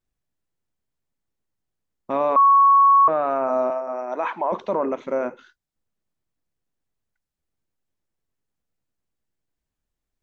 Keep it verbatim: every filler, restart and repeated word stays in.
اه. آه، لحمة اكتر ولا فراخ؟